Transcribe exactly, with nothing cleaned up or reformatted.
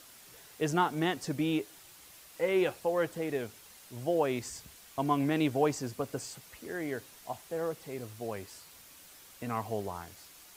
is not meant to be a authoritative voice among many voices, but the superior, authoritative voice in our whole lives.